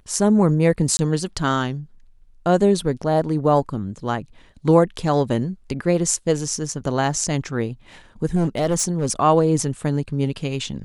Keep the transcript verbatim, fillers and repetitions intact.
Some were mere consumers of time. Others were gladly welcomed, like Lord Kelvin, the greatest physicist of the last century, with whom Edison was always in friendly communication.